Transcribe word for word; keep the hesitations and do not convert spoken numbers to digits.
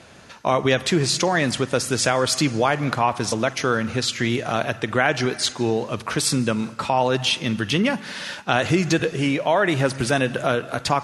Uh, we have two historians with us this hour. Steve Weidenkopf is a lecturer in history uh, at the Graduate School of Christendom College in Virginia. Uh, he did. He already has presented a, a talk